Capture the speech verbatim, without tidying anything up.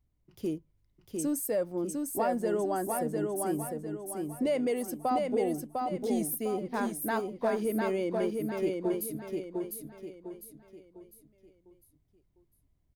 K two seven one zero one zero one seventeen na-emeri Super Bowl nke ise ha n'akụkọ ihe mere eme nke otu.